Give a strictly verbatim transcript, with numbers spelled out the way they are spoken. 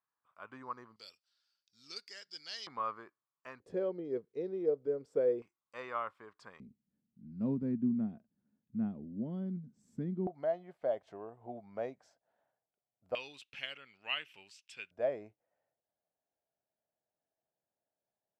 I do you one even better. Look at the name of it and tell me if any of them say A R fifteen. No, they do not. Not one single manufacturer who makes those pattern rifles today